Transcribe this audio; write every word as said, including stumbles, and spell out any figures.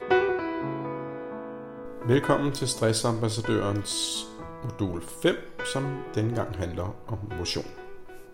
Velkommen til Stressambassadørens modul fem, som denne gang handler om motion.